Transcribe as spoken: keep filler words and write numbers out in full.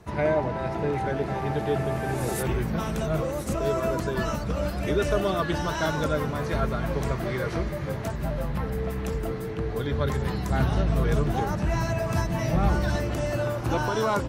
छाया भने जस्तै कहिले इन्टरटेनमेन्ट पनि जरुरी छ त्यही भएर चाहिँ हिजोसम्म अफिसमा काम गरेको मान्छे आज हामी पोख्न पुगिरहेको छौँ भोलि फर्किने प्लान छ हेरौँ त्यो परिवार